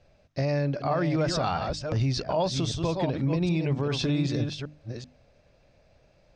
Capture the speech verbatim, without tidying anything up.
and R U S I. He's also spoken at many universities and